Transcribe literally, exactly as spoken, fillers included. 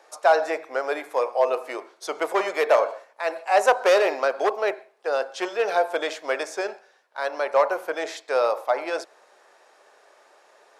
nostalgic memory for all of you. So before you get out, and as a parent, my both my uh, children have finished medicine, and my daughter finished uh, five years